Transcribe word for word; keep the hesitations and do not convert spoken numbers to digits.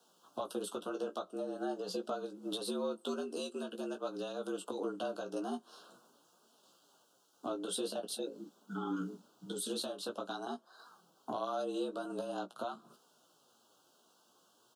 और फिर उसको थोड़ी देर पकने देना है। जैसे पक जैसे वो तुरंत एक मिनट के अंदर पक जाएगा फिर उसको उल्टा कर देना है और दूसरी साइड से दूसरी साइड से पकाना है। और ये बन गया आपका